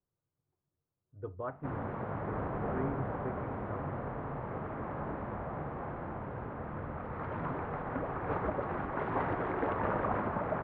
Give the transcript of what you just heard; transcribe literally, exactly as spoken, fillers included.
The button screamed clicking sound.